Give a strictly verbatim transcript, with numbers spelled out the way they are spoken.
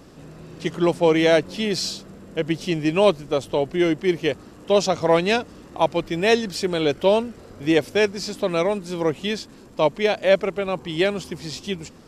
κυκλοφοριακής επικινδυνότητας το οποίο υπήρχε τόσα χρόνια από την έλλειψη μελετών διευθέτησης των νερών της βροχής, τα οποία έπρεπε να πηγαίνουν στη φυσική τους